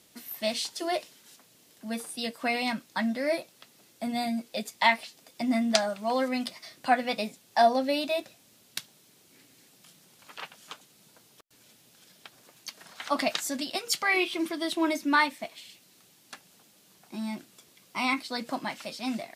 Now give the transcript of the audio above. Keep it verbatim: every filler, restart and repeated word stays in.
fish to it with the aquarium under it, and then it's act and then the roller rink part of it is elevated. Okay, so the inspiration for this one is my fish. And I actually put my fish in there.